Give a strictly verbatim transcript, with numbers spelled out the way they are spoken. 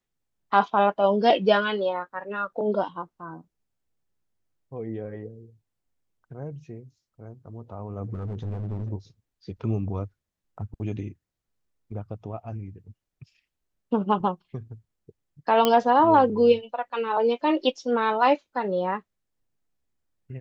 Hafal atau enggak, jangan ya, karena aku enggak hafal. Oh iya iya iya. Keren sih. Keren. Kamu tahu lah berapa zaman dulu. Itu membuat aku jadi nggak ketuaan gitu. Kalau nggak salah Iya lagu iya. yang terkenalnya kan It's My Life kan ya.